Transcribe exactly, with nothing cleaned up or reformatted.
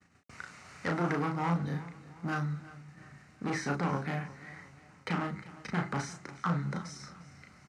Jag borde vara van nu, men vissa dagar kan man knappast andas.